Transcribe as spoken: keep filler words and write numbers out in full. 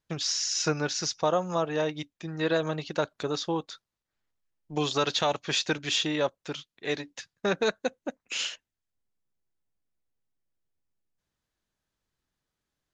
Şimdi sınırsız param var ya. Gittiğin yere hemen iki dakikada soğut. Buzları çarpıştır, bir şey yaptır, erit.